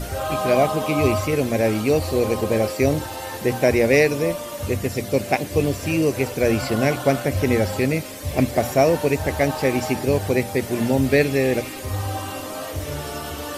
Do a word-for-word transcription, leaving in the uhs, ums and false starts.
el trabajo que ellos hicieron maravilloso de recuperación de esta área verde, de este sector tan conocido que es tradicional. Cuántas generaciones han pasado por esta cancha de bicicross, por este pulmón verde de la